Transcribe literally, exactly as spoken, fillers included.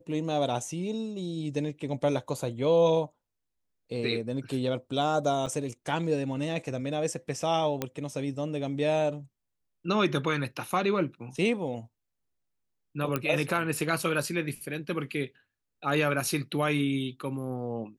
irme a Brasil y tener que comprar las cosas yo, eh, Sí, tener que llevar plata, hacer el cambio de monedas, que también a veces es pesado porque no sabéis dónde cambiar. no, y te pueden estafar igual, pues. Sí, pues, No, porque contra en, el- eso. claro, en ese caso Brasil es diferente porque ahí a Brasil tú hay como